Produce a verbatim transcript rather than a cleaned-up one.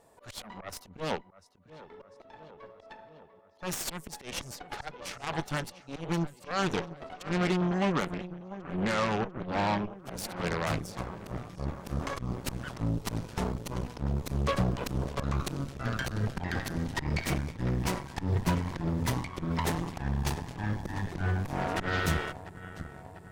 must build. Plus, surface stations cut travel times even further, generating more revenue. No long escalator rides.